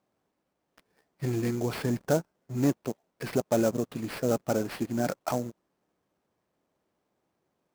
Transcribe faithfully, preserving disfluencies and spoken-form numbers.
En lengua celta, neto es la palabra utilizada para designar a un